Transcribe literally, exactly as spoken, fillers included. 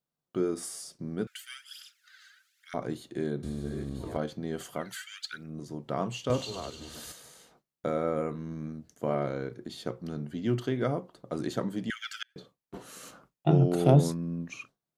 Bis Mittwoch war ich in, war ich Nähe Frankfurt in so Darmstadt, ähm, weil ich habe einen Videodreh gehabt. Also ich habe ein Video gedreht Ah, krass. und